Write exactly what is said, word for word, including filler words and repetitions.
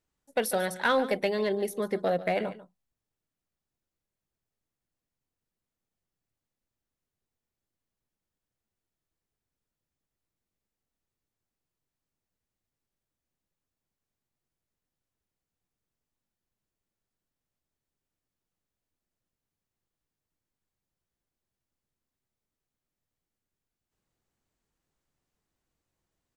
personas, aunque tengan el mismo tipo de pelo.